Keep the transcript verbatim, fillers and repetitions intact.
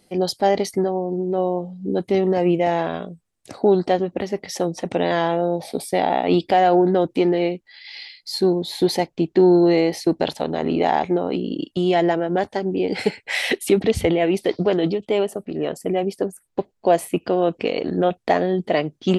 los padres no, no, no tienen una vida juntas, me parece que son separados, o sea, y cada uno tiene sus sus actitudes, su personalidad, ¿no? Y, y a la mamá también siempre se le ha visto, bueno, yo tengo esa opinión, se le ha visto un poco así como que no tan tranquila